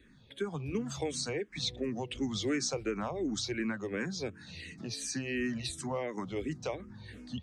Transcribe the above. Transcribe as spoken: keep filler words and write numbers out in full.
Non français, puisqu'on retrouve Zoé Saldana ou Selena Gomez, et c'est l'histoire de Rita qui